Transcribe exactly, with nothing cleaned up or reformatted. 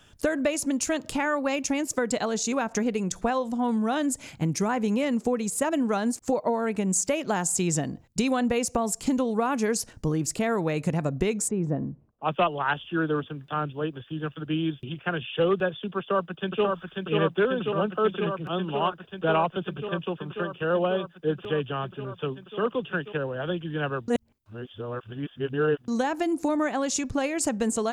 Third baseman Trent Carraway transferred to L S U after hitting twelve home runs and driving in forty-seven runs for Oregon State last season. D one Baseball's Kendall Rogers believes Carraway could have a big season. I thought last year there were some times late in the season for the Bees. He kind of showed that superstar potential. potential and if there is one person who can unlock that offensive potential from Trent Carraway, it's Jay Johnson. So circle Trent Carraway. I think he's going to have a great seller for the Bees to get married. Eleven former L S U players have been selected